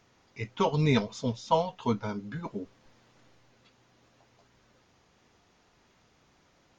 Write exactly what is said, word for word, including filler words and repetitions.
est orné en son centre d'un bureau.